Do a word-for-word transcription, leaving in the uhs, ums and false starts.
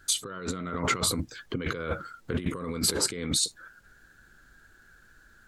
for Arizona. I don't trust them to make a, a deep run and win six games.